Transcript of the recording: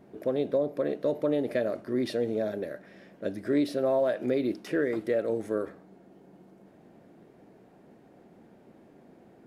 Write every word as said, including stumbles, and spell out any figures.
Put any, don't put any, don't put any kind of grease or anything on there. Now, the grease and all that may deteriorate that over